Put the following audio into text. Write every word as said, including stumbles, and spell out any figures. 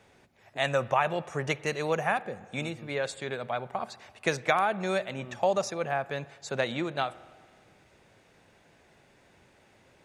And the Bible predicted it would happen. You need to be a student of Bible prophecy. Because God knew it and he told us it would happen so that you would not